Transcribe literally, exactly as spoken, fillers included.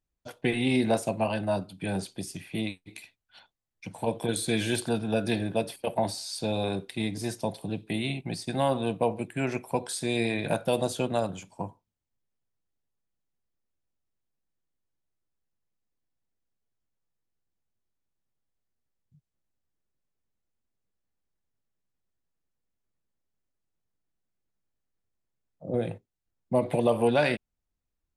pays, là, ça m'a rien de bien spécifique. Je crois que c'est juste la, la, la différence euh, qui existe entre les pays. Mais sinon, le barbecue, je crois que c'est international, je crois. Oui. Ben, pour la volaille.